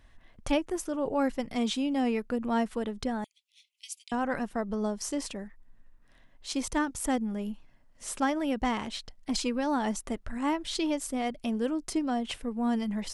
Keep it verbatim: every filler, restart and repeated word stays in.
Take this little orphan as you know your good wife would have done, as the daughter of her beloved sister." She stopped suddenly, slightly abashed, as she realized that perhaps she had said a little too much for one in her